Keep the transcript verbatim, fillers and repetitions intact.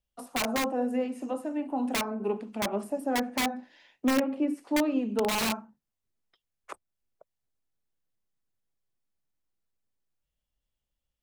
com as outras, e aí se você não encontrar um grupo para você, você vai ficar meio que excluído lá.